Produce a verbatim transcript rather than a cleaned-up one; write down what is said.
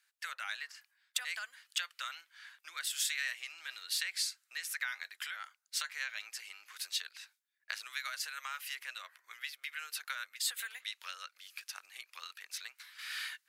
Det var dejligt. Job Ik? done. Job done. Nu associerer jeg hende med noget sex. Næste gang, at det klør, så kan jeg ringe til hende potentielt. Altså, nu vil jeg godt sætte det meget firkantet op. Men vi, vi bliver nødt til at gøre... Vi, Selvfølgelig. Vi, breder, vi kan tage den helt brede pensel, ikke?